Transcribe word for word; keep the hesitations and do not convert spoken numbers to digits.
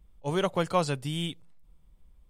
ovvero qualcosa di